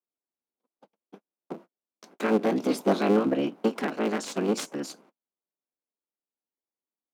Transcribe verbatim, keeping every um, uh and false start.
Cantantes de renombre y carreras solistas.